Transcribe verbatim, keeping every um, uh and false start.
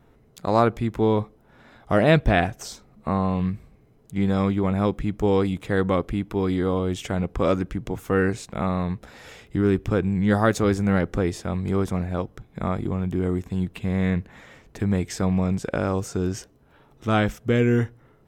a lot of people are empaths. Um, you know, you want to help people, you care about people, you're always trying to put other people first. Um, you really put in, your heart's always in the right place. Um, you always want to help. Uh, you want to do everything you can to make someone else's life better.